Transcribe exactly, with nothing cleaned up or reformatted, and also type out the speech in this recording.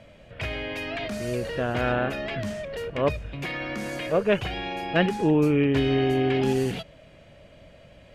Kita Ops. Oke, lanjut. Wih.